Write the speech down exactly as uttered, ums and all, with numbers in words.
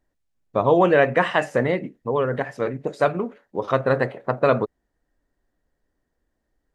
فهو اللي رجعها السنه دي، هو اللي رجعها السنه دي، تحسب له، وخد ثلاثه، خد ثلاث